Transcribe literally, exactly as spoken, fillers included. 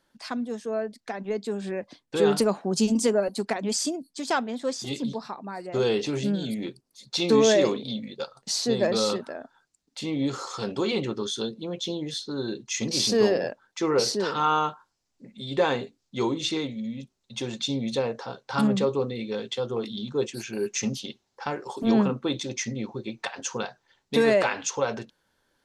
他们就说感觉就是、啊、就是这个虎鲸这个就感觉心就像别人说心情不好嘛，人对就是抑郁、嗯、鲸鱼是有抑郁的，是的、那个、是的，鲸鱼很多研究都是因为鲸鱼是群体性动物，是就是它一旦有一些鱼就是鲸鱼在它它们叫做那个、嗯、叫做一个就是群体，它有可能被这个群体会给赶出来、嗯、那个赶出来的